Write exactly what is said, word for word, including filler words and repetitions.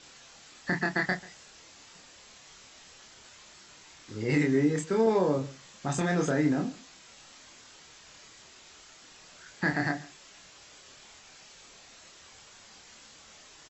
Eh, estuvo más o menos ahí, ¿no?